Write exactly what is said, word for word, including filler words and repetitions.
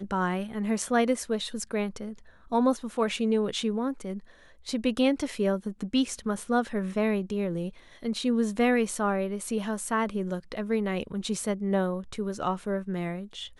by, and her slightest wish was granted. Almost before she knew what she wanted, she began to feel that the beast must love her very dearly, and she was very sorry to see how sad he looked every night when she said no to his offer of marriage.